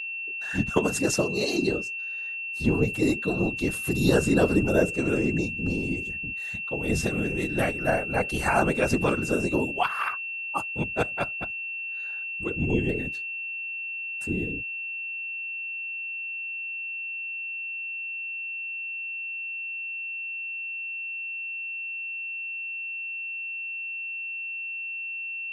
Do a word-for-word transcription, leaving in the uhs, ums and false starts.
No, pues que son ellos. Yo me quedé como que fría así la primera vez que me lo vi, mi, mi, como dice, mi- la, la, la quijada me quedó así paralizada, así como, ¡guau! Fue muy bien hecho. Sí,